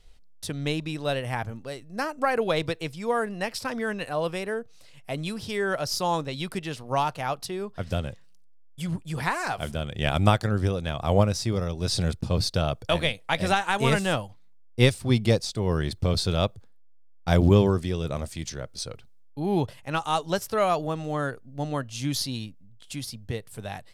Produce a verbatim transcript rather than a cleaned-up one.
to maybe let it happen. But not right away, but if you are, next time you're in an elevator and you hear a song that you could just rock out to. I've done it. You you have? I've done it, yeah. I'm not going to reveal it now. I want to see what our listeners post up. Okay, because I, I want to know. If we get stories posted up, I will reveal it on a future episode. Ooh, and I'll, I'll, let's throw out one more one more juicy juicy bit for that.